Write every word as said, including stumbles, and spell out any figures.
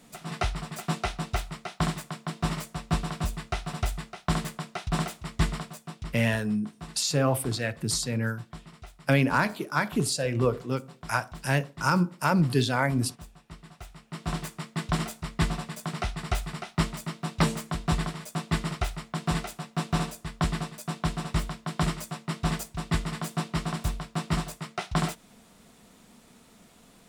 And self is at the center. I mean, I, I could say, look, look, I, I, I'm, I'm desiring this.